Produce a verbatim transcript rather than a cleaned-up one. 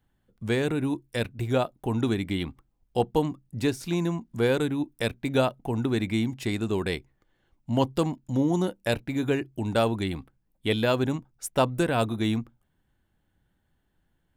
വേറൊരു എർട്ടിഗ കൊണ്ടുവരികയും ഒപ്പം ജസ്ലീനും വേറൊരു എർട്ടിഗ കൊണ്ടുവരികയും ചെയ്തതോടെ മൊത്തം മൂന്ന് എർട്ടിഗകൾ ഉണ്ടാവുകയും എല്ലാവരും സ്തബ്ധരാകുകയും